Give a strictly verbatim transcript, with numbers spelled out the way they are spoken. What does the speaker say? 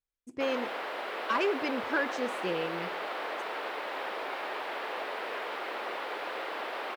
It's been I've been purchasing